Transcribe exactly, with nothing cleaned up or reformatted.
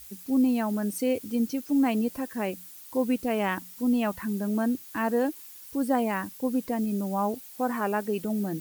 पुणेयाव मोनसे दिन्थिफुंनायनि थाखाय कविताया पुणेयाव थांदोंमोन आरो पुजाया कवितानि न'आव हरहालागै दंमोन।